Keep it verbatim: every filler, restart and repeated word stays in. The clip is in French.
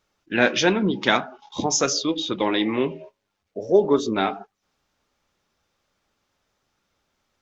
La Janonica prend sa source dans les monts Rogozna.